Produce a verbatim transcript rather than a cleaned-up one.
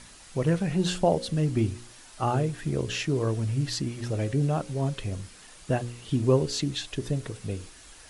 Whatever his faults may be, I feel sure when he sees that I do not want him, that he will cease to think of me.